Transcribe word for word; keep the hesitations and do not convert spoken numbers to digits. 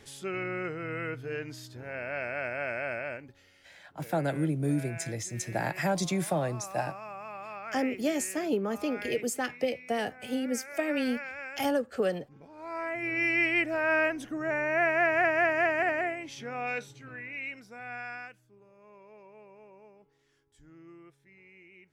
servant stand. I found that really moving to listen to that. How did you find that? Um, yeah, same. I think it was that bit that he was very eloquent. Might and gracious streams that flow to feed